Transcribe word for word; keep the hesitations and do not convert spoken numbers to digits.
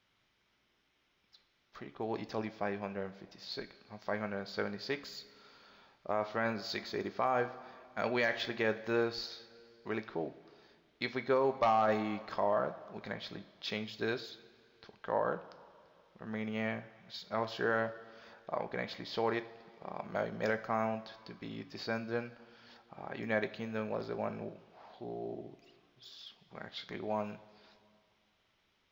Pretty cool. Italy five hundred fifty-six, five hundred seventy-six. Uh, France six eighty-five, and we actually get this really cool. If we go by card, we can actually change this to a card. Romania, Austria. Uh, we can actually sort it. Uh, maybe meta count to be descendant. Uh, United Kingdom was the one who, who actually won